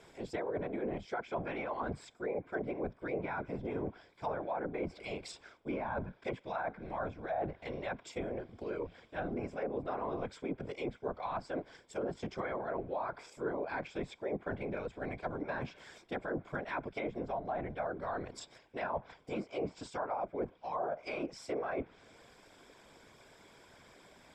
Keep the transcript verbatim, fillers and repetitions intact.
Today we're going to do an instructional video on screen printing with GreenGap, his new color water-based inks. We have Pitch Black, Mars Red, and Neptune Blue. Now these labels not only look sweet, but the inks work awesome. So in this tutorial we're going to walk through actually screen printing those. We're going to cover mesh, different print applications on light and dark garments. Now these inks to start off with are a semi